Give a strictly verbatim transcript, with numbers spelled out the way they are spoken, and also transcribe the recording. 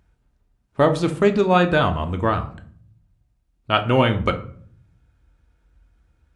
for I was afraid to lie down on the ground, not knowing but